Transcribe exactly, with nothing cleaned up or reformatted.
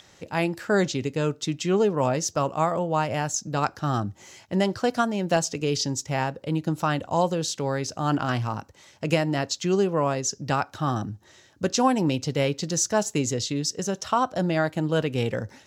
I encourage you to go to Julie Roys, spelled R O Y S dot com, and then click on the Investigations tab, and you can find all those stories on I hop. Again, that's Julie Roys dot com. But joining me today to discuss these issues is a top American litigator,